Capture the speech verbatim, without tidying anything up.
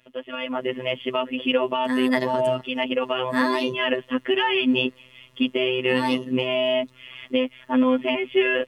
私は今ですね、芝生広場という大きな広場の前にある桜園に来ているんですね。はい、で、あの、先週、